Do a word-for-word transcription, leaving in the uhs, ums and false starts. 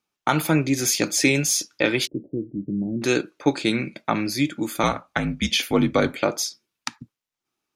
Anfang dieses Jahrzehnts errichtete die Gemeinde Pucking am Südufer einen Beachvolleyball-Platz.